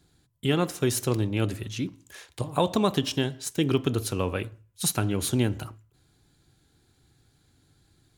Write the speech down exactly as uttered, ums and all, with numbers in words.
i ona Twojej strony nie odwiedzi, to automatycznie z tej grupy docelowej zostanie usunięta.